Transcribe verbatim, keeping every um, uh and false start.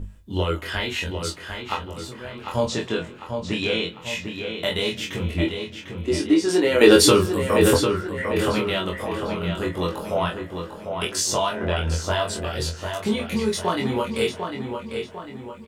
locations, locations. Uh, concept of concept the edge, the edge and edge computing. This, this is an area that's sort of, that's sort of coming down the pipeline, and people are quite, people are quite excited about in the cloud space. Can you can you explain to me what edge?